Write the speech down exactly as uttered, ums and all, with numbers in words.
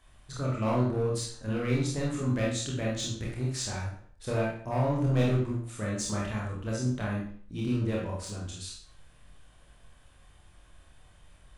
He's got longboards and arranged them from bench to bench in picnic style, so that all the Meadowbrook friends might have a pleasant time eating their box lunches.